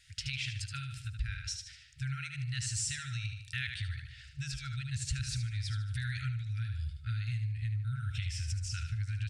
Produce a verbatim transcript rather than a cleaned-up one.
interpretations of the past. They're not even necessarily accurate. This is why witness testimonies are very unreliable uh, in, in murder cases and stuff, because it just